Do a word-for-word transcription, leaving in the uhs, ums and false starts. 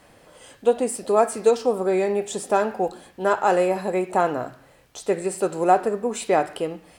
Do tej sytuacji doszło w rejonie przystanku na Alejach Rejtana. czterdziestodwulatek był świadkiem,